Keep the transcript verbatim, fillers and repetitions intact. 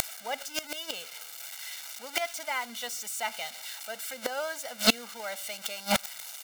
What do you need? We'll get to that in just a second. But for those of you who are thinking,